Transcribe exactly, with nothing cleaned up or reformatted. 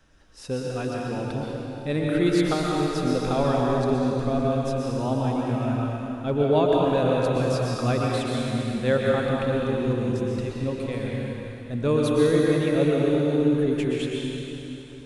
said Isaac Walton, and increased confidence in the power and wisdom and providence of Almighty God. I will walk the meadows by some gliding stream, and there contemplate the lilies and take no care, and those very many other living creatures